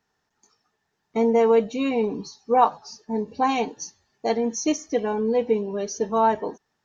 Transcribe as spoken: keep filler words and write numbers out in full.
And there were dunes, rocks and plants that insisted on living where survival